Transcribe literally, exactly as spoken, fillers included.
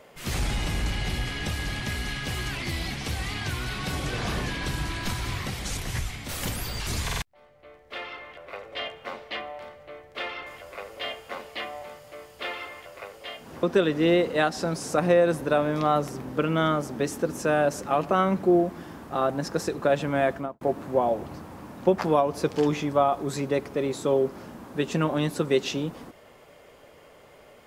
Ty lidi, já jsem Sahir, zdravím vás z Brna, z Bystrce, z Altánku a dneska si ukážeme, jak na Pop Vault. Pop Vault se používá u zídek, které jsou většinou o něco větší.